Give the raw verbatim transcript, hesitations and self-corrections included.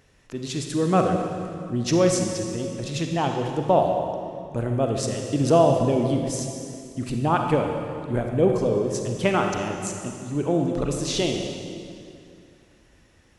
Finishes to her mother, rejoicing to think that she should now go to the ball. But her mother said, "It is all of no use. You cannot go. You have no clothes and cannot dance, and you would only put us to shame."